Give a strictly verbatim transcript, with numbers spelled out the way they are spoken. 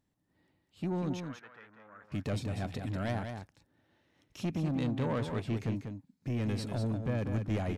He will enjoy the day more. He doesn't have to interact. Keeping him indoors where he can be in his own bed would be ideal.